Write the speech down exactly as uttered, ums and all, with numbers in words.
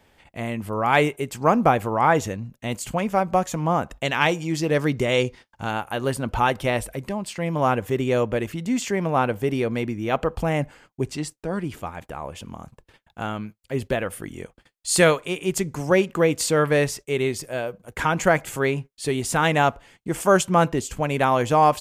And Verizon, it's run by Verizon, and it's twenty-five bucks a month. And I use it every day. Uh, I listen to podcasts. I don't stream a lot of video, but if you do stream a lot of video, maybe the upper plan, which is thirty-five dollars a month, um, is better for you. So it, it's a great, great service. It is uh, contract free. So you sign up. Your first month is twenty dollars off.